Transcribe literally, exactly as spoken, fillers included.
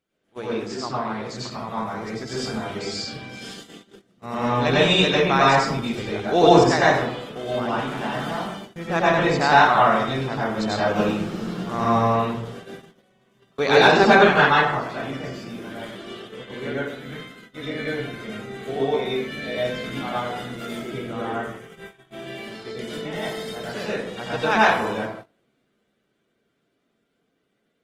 Wait, this is not my this is not my base. This is my base. Um, let me let me buy some beef. Oh, this guy. Oh my god. You type it in chat. Alright, you can type it in chat, buddy. Um. Wait, Wait I just type it in my Minecraft chat. You can see it, right? Okay, you're you're you're four eight S R eight R. That's it. That's the type over there.